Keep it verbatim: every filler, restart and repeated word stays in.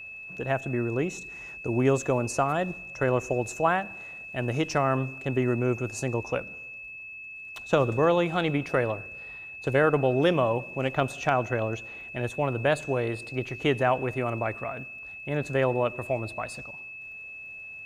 that have to be released. The wheels go inside, trailer folds flat, and the hitch arm can be removed with a single clip. So the Burley Honeybee trailer. It's a veritable limo when it comes to child trailers, and it's one of the best ways to get your kids out with you on a bike ride. And it's available at Performance Bicycle.